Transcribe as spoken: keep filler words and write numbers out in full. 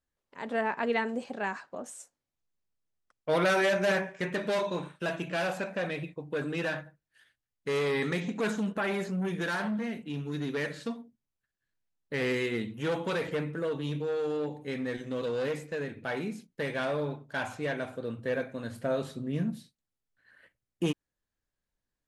a, ra- a grandes rasgos. Hola, Beata, ¿qué te puedo co- platicar acerca de México? Pues mira, eh, México es un país muy grande y muy diverso. Eh, yo, por ejemplo, vivo en el noroeste del país, pegado casi a la frontera con Estados Unidos.